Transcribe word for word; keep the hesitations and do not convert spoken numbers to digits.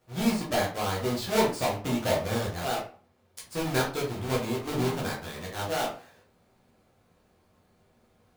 ยี่สิบแปดรายในช่วงสองปีก่อนหน้าครับซึ่งนับจนถึงทุกวันนี้ไม่รู้ขนาดไหนนะครับ